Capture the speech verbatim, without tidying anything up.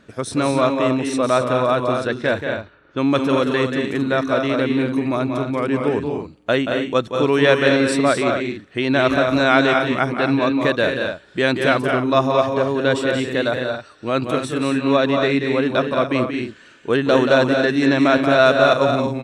حسنا وأقيموا الصلاة وآتوا الزكاة ثم توليتم إلا قليلا منكم وأنتم معرضون. أي واذكروا يا بني إسرائيل حين أخذنا عليكم عهدا مؤكدا بأن تعبدوا الله وحده لا شريك له وأن تحسنوا للوالدين وللأقربين وللأولاد الذين مات آباؤهم